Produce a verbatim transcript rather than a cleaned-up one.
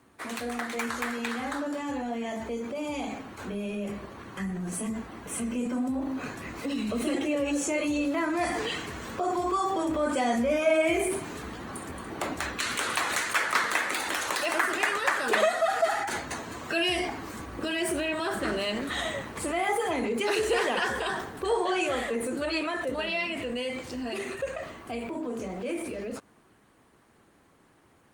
大人と一緒にランドガールをやってて、であのさ酒ともお酒を一緒に飲むポポポポポちゃんです。やっぱ滑りましたねこれこれ滑りましたね。滑らせないで、うちは一緒じゃんポポいよってそこに待ってた盛り上げてねはい、はい、ポポちゃんです。よろしく